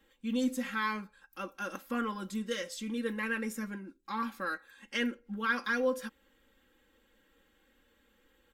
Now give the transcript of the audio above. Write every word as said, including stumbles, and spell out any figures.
You need to have a, a funnel to do this. You need a nine ninety-seven offer. And while I will tell